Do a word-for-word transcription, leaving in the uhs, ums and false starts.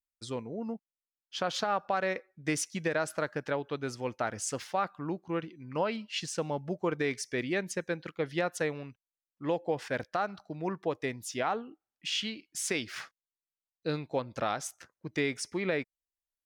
sezonul unu și așa apare deschiderea asta către autodezvoltare, să fac lucruri noi și să mă bucur de experiențe pentru că viața e un loc ofertant cu mult potențial și safe. În contrast, cu te expui la